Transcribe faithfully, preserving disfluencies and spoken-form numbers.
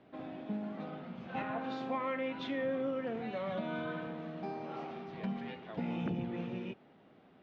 I just wanted you to know, baby.